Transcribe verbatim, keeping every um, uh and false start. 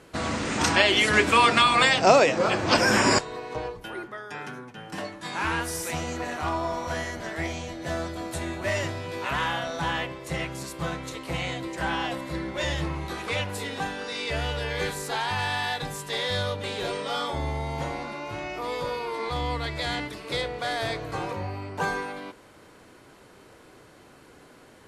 Hey, you recording all that? Oh, yeah. I've seen it all and there ain't nothing to it. I like Texas, but you can't drive through it. You get to the other side and still be alone. Oh, Lord, I got to get back home.